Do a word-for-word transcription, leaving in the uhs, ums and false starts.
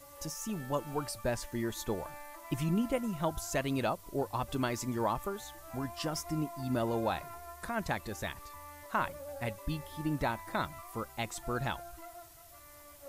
to see what works best for your store. If you need any help setting it up or optimizing your offers, we're just an email away. Contact us at hi at beakheating dot com for expert help.